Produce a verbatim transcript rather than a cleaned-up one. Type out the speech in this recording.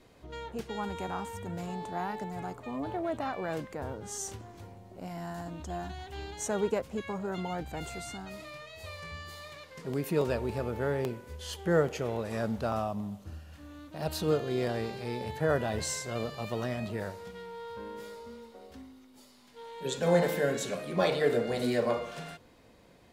People want to get off the main drag and they're like, well, I wonder where that road goes. And uh, so we get people who are more adventuresome. And we feel that we have a very spiritual and um, absolutely a, a paradise of, of a land here. There's no interference at all. You might hear the whinny of a